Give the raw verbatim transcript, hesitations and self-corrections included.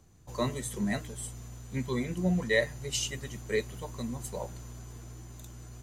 tocando instrumentos, incluindo uma mulher vestida de preto tocando uma flauta.